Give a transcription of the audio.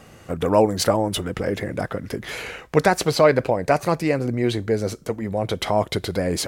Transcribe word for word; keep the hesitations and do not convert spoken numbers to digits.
the Rolling Stones when they played here and that kind of thing. But that's beside the point. That's not the end of the music business that we want to talk to today. So